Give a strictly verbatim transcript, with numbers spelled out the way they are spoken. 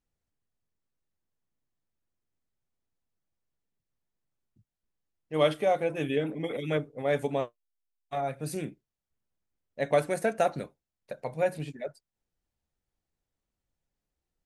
Eu acho que a Clara T V é uma, é uma, é uma, uma- uma- tipo assim, é quase que uma startup, meu. Tá- Papo reto, no direto.